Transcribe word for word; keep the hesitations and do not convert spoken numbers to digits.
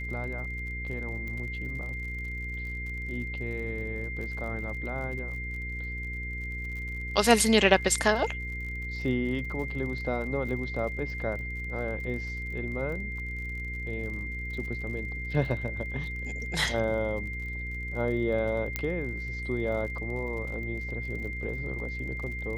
playa que era un muy chimba y que pescaba en la playa. O sea, el señor era pescador. Sí, como que le gustaba, no, le gustaba pescar. Ah, es el man, em, supuestamente. Ah, había, ¿qué? Estudiaba como administración de empresas o algo así, me contó.